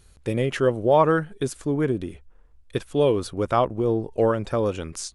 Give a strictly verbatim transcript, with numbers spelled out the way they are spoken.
The nature of water is fluidity. It flows without will or intelligence.